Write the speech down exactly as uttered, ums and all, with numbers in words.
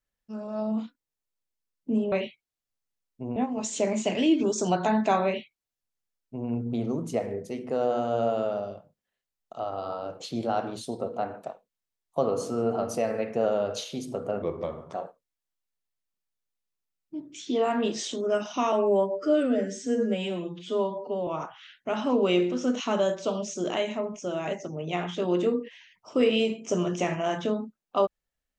呃，你喂，嗯让我想想，例如什么蛋糕诶？嗯，比如讲有这个呃提拉米苏的蛋糕，或者是好像那个 cheese 的蛋蛋糕。提拉米苏的话，我个人是没有做过啊，然后我也不是他的忠实爱好者啊，怎么样，所以我就会怎么讲呢？就